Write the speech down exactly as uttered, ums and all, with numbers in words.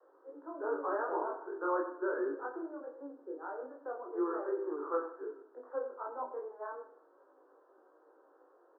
Have you told no, me I am answering. No, I do. I think you're repeating. I understand what you're, you're saying. You're repeating the question. Because I'm not getting the answer.